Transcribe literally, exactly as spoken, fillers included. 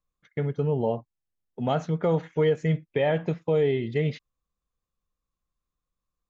Fiquei muito no LoL. O máximo que eu fui assim perto foi Genshin.